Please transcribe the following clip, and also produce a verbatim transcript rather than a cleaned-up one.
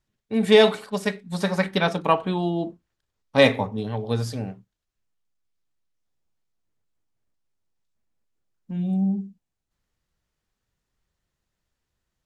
em ver o que que você, você consegue tirar seu próprio recorde, alguma coisa assim. Hum,